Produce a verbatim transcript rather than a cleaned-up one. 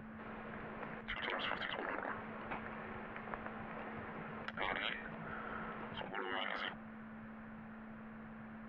Two times fifty is one hundred. Got it? So what do I ask?